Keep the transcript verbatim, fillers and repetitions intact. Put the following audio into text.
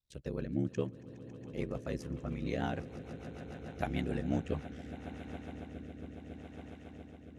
Eso te duele mucho. Eh, va a fallecer un familiar. También duele mucho.